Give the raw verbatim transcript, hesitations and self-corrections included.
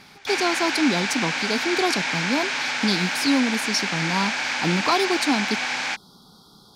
해져서 좀 멸치 먹기가 힘들어졌다면 그냥 육수용으로 쓰시거나 아니면 꽈리고추와 함께